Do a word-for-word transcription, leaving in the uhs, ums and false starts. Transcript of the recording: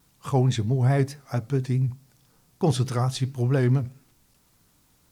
chronische moeheid, uitputting, concentratieproblemen.